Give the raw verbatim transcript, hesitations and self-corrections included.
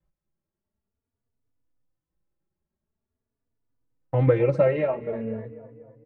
Hombre, yo lo sabía, hombre.